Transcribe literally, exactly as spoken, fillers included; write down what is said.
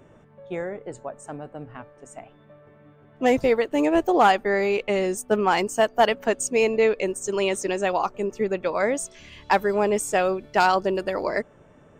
Here is what some of them have to say. My favorite thing about the library is the mindset that it puts me into instantly as soon as I walk in through the doors. Everyone is so dialed into their work.